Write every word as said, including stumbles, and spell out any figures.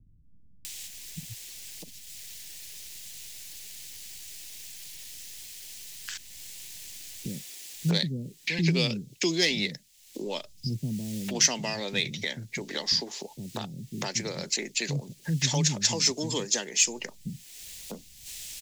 对，真是这个就愿意我不上班了那一天就比较舒服，把把这个这这种超超超时工作的假给休掉。